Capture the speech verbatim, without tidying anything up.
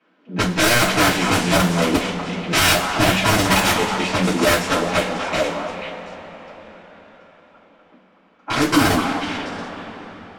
I believe